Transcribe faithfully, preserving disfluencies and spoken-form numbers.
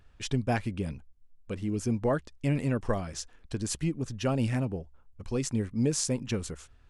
pushed him back again, but he was embarked in an enterprise to dispute with Johnny Hannibal, a place near Miss Saint Joseph.